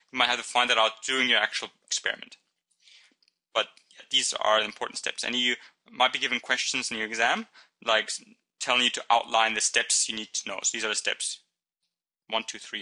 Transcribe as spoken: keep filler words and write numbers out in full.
You might have to find that out during your actual experiment. But yeah, these are important steps. And you might be given questions in your exam, like telling you to outline the steps you need to know. So these are the steps. One, two, three.